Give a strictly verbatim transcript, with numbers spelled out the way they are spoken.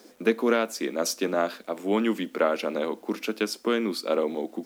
dekorácie na stenách a vôňu vyprážaného kurčaťa spojenú s arómou